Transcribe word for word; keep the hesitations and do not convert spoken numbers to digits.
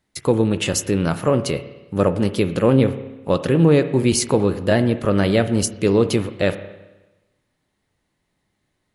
військовими частин на фронті, виробників дронів, отримує у військових дані про наявність пілотів еф